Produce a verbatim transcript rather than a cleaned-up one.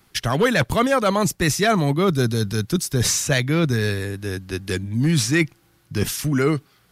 Je t'envoie la première demande spéciale, mon gars, de, de, de toute cette saga de, de, de, de musique de fou là.